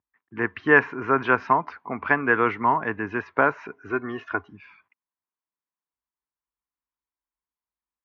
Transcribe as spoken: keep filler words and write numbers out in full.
Les pièces adjacentes comprennent des logements et des espaces administratifs.